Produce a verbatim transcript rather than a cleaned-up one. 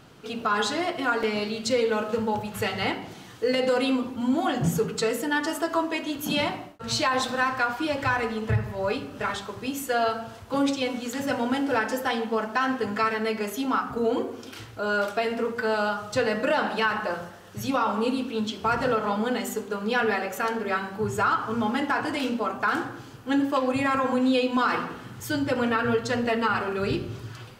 Echipaje ale liceelor dâmbovițene, le dorim mult succes în această competiție și aș vrea ca fiecare dintre voi, dragi copii, să conștientizeze momentul acesta important în care ne găsim acum, pentru că celebrăm, iată, Ziua Unirii Principatelor Române sub domnia lui Alexandru Ioan Cuza, un moment atât de important în făurirea României mari. Suntem în anul centenarului